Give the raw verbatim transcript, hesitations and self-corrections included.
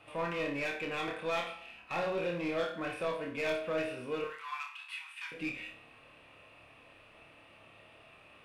California and the economic collapse. I live in New York myself, and gas prices literally going up to two fifty.